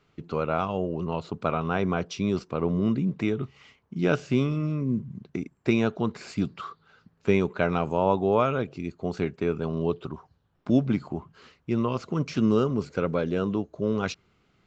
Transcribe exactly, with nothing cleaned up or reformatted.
litoral, o nosso Paraná e Matinhos para o mundo inteiro, e assim tem acontecido. Vem o Carnaval agora, que com certeza é um outro público, e nós continuamos trabalhando com a